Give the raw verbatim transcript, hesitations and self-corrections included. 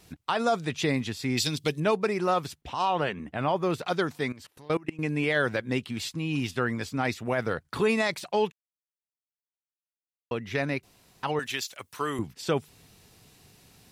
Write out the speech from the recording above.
I love the change of seasons, but nobody loves pollen and all those other things floating in the air that make you sneeze during this nice weather. Kleenex Ultra Hypoallergenic, allergist approved. So